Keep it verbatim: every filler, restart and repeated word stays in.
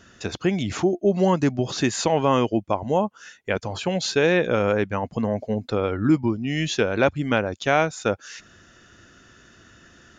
Spring, il faut au moins débourser cent vingt euros par mois. Et attention, c'est euh, eh bien, en prenant en compte euh, le bonus, euh, la prime à la casse.